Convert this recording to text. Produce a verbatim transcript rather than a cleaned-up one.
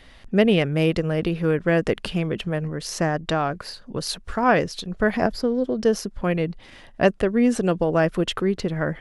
Many a maiden lady who had read that Cambridge men were sad dogs was surprised and perhaps a little disappointed at the reasonable life which greeted her.